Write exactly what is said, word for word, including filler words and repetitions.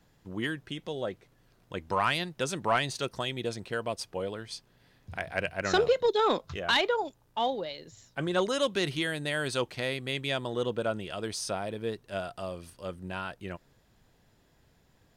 weird people like like Brian. Doesn't Brian still claim he doesn't care about spoilers? I, I, I don't Some know. Some people don't. Yeah. I don't always. I mean, a little bit here and there is okay. Maybe I'm a little bit on the other side of it, uh, of of not, you know,